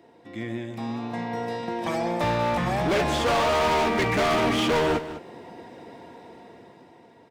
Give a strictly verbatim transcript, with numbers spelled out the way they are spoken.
Again. Let's all become so